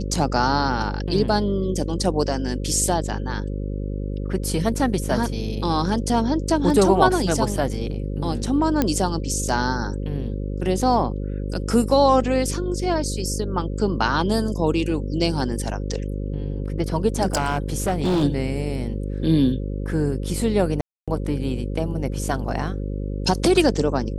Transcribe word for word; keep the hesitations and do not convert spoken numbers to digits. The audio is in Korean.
자동차가 음. 일반 자동차보다는 비싸잖아. 그치, 한참 비싸지. 한, 어, 한참, 한참, 한 천만 원 이상. 못 사지. 음. 어, 천만 원 이상은 비싸. 음. 그래서, 그거를 상쇄할 수 있을 만큼 많은 거리를 운행하는 사람들. 음, 근데 전기차가 그러니까. 비싼 이유는, 음. 그 기술력이나 그런 것들이 때문에 비싼 거야? 배터리가 들어가니까.